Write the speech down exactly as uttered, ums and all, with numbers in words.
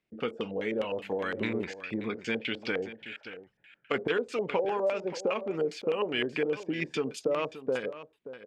put some weight on for it. He looks, he looks interesting. But there's some polarizing stuff in this film. You're going to see some stuff that